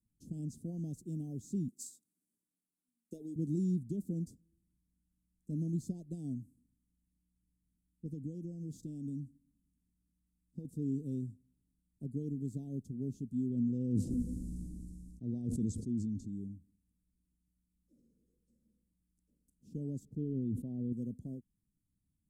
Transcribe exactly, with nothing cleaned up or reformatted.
transform us in our seats, that we would leave different than when we sat down, with a greater understanding, hopefully a, a greater desire to worship you and live a life that is pleasing to you. Show us clearly, Father, that apart